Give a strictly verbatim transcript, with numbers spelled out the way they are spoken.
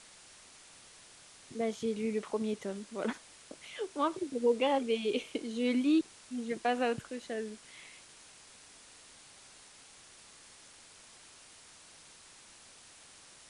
Bah, j'ai lu le premier tome, voilà. Moi, en fait, je regarde et je lis, je passe à autre chose.